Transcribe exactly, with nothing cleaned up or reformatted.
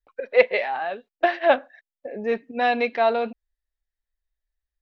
अरे यार, जितना निकालो।